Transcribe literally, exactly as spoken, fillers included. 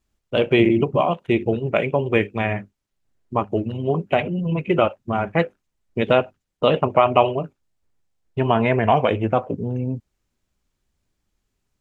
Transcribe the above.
Tại vì lúc đó thì cũng rảnh công việc mà mà cũng muốn tránh mấy cái đợt mà khách người ta tới tham quan đông á. Nhưng mà nghe mày nói vậy thì tao cũng